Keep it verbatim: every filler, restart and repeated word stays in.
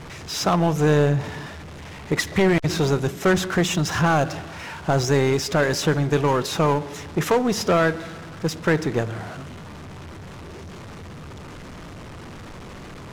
some of the experiences that the first Christians had as they started serving the Lord. So before we start, let's pray together.